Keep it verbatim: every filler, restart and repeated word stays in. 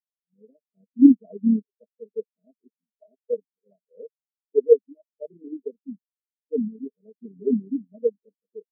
میرا ساتھی شاعری دفتر کے ساتھ اس بات پر جھگڑا ہے کہ وہ اتنا قدر نہیں کرتی کہ میری طرف سے وہ میری مدد کر سکے.